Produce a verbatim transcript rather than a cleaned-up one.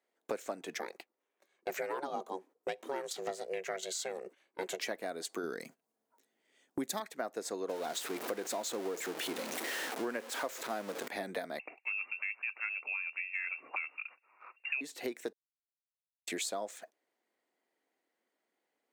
but fun to drink. If you're not a local, make plans to visit New Jersey soon and to check out his brewery. We talked about this a little last week, but it's also worth repeating. We're in a tough time with the pandemic. Please take the time yourself